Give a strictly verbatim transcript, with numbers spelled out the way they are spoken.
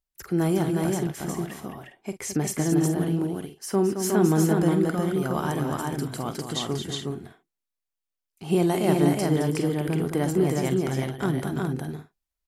att kunna hjälpa sin far, häxmästaren Mori, som samman med Berengaria och Arva är totalt försvunna. Hela äventyrargruppen och deras medhjälpare, andan andarna,